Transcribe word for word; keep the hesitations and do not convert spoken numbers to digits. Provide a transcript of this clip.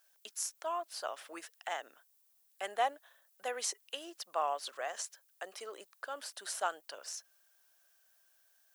It starts off with M, and then there is eight bars rest until it comes to Santos.